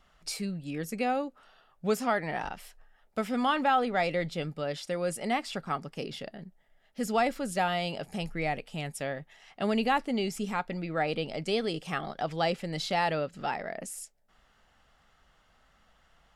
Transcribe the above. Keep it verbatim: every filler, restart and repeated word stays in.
two years ago was hard enough. But for Mon Valley writer Jim Bush, there was an extra complication. His wife was dying of pancreatic cancer, and when he got the news, he happened to be writing a daily account of life in the shadow of the virus.